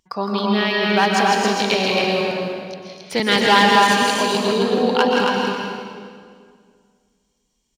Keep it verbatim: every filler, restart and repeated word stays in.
Komínaj dvadsaťpäť eur. Cena závisí od druhu a typu.